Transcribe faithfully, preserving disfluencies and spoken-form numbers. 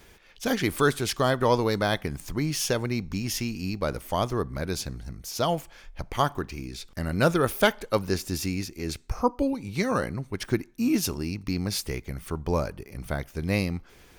It's actually first described all the way back in three seventy B C E by the father of medicine himself, Hippocrates. And another effect of this disease is purple urine, which could easily be mistaken for blood. In fact, the name